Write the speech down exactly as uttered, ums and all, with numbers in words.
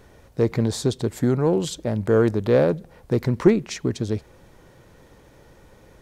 They can assist at funerals and bury the dead. They can preach, which is a